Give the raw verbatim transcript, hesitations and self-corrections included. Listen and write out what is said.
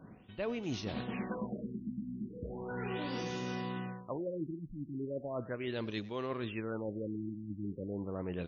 Dewi Misha. Avui a l'entrevista hem convidat a Xavier Llambrich Bono, regidor de Medi Ambient de l'Ajuntament de l'Ametlla